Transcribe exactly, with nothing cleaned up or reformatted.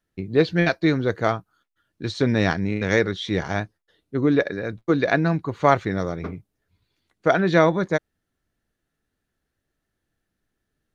ليش ما يعطيهم زكاة للسنة يعني غير الشيعة؟ يقول تقول لأنهم كفار في نظره. فأنا جاوبته